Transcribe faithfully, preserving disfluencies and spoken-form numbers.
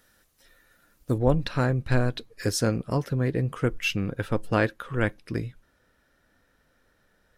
The one-time pad is an ultimate encryption if applied correctly.